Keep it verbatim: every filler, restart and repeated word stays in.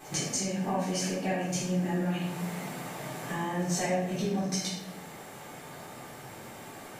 to obviously go into your memory. And so if you wanted to